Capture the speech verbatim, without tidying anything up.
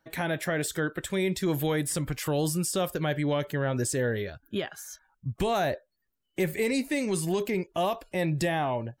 kind of try to skirt between to avoid some patrols and stuff that might be walking around this area. Yes. But if anything was looking up and down